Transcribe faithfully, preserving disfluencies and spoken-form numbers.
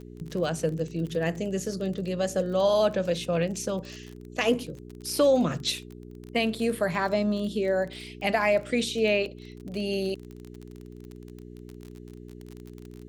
to us in the future. I think this is going to give us a lot of assurance. So thank you so much. Thank you for having me here. And I appreciate the